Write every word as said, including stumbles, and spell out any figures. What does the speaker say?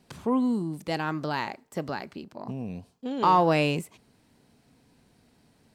prove that I'm black to black people. Mm. Mm. Always.